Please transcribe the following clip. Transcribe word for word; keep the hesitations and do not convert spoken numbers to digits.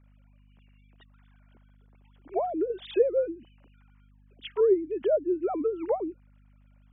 One, seven. Three, the judge's numbers one.